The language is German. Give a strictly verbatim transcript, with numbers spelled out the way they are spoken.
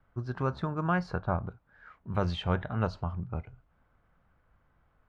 Situation gemeistert habe und was ich heute anders machen würde.